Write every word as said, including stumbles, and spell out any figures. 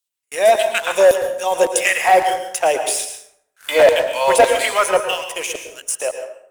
Yeah, all the, all the Ted Haggard types. Yeah. Which I think he wasn't a politician, but still.